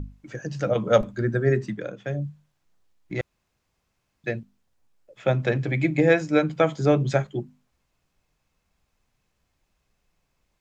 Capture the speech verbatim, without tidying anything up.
في حته الابجريدابيلتي بقى، فاهم يعني؟ فانت انت بتجيب جهاز لا انت تعرف تزود مساحته،